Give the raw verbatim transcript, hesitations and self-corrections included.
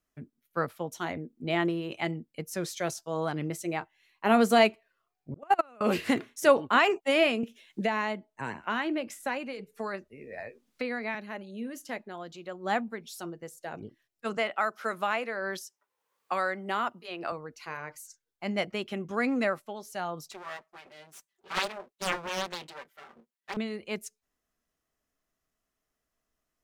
for a full-time nanny, and it's so stressful and I'm missing out. And I was like, whoa. So I think that uh, I'm excited for uh, figuring out how to use technology to leverage some of this stuff so that our providers are not being overtaxed and that they can bring their full selves to our appointments. I don't care where they do it from. I mean, it's